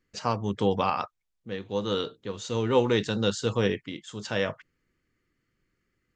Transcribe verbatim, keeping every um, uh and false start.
差不多吧。美国的有时候肉类真的是会比蔬菜要